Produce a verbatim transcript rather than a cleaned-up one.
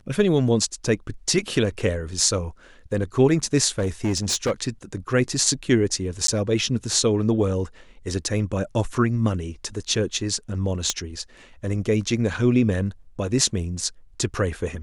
If anyone wants to take particular care of his soul, then according to this faith he is instructed that the greatest security of the salvation of the soul in the world is attained by offering money to the churches and monasteries, and engaging the holy men, by this means, to pray for him.